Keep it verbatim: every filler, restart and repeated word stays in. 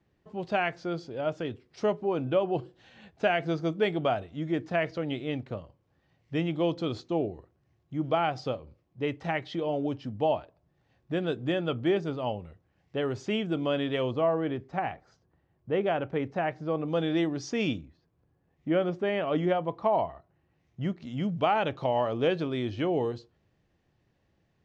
Triple taxes, I say triple and double taxes, because think about it. You get taxed on your income. Then you go to the store. You buy something. They tax you on what you bought. Then the, then the business owner, they received the money that was already taxed. They got to pay taxes on the money they received. You understand? Or you have a car. You, you buy the car, allegedly it's yours.